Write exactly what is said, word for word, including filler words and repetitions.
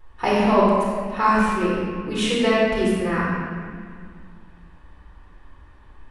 I hoped, heartily, we should have peace now.